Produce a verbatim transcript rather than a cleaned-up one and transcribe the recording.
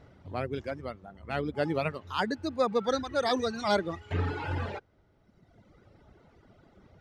ராகுல் காந்தி வரலாங்க, ராகுல் காந்தி வரட்டும். அடுத்து பிரதமர் ராகுல் காந்தி நல்லா இருக்கும்.